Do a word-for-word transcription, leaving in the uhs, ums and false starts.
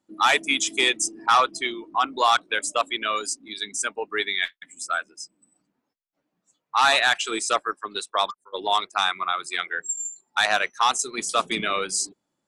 I teach kids how to unblock their stuffy nose using simple breathing exercises. I actually suffered from this problem for a long time when I was younger. I had a constantly stuffy nose,